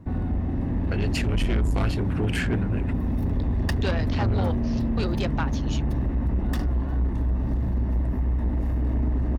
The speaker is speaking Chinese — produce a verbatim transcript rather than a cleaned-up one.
感觉情绪发泄不出去的那种。对，太过会有一点把情绪。